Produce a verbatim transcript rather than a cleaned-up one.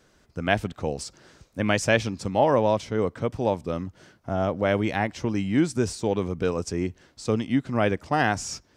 the method calls. In my session tomorrow, I'll show you a couple of them uh, where we actually use this sort of ability so that you can write a class